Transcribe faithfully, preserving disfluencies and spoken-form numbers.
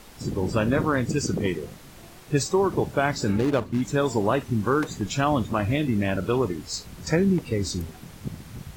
obstacles I never anticipated. Historical facts and made-up details alike converged to challenge my handyman abilities. Tell me, Casey,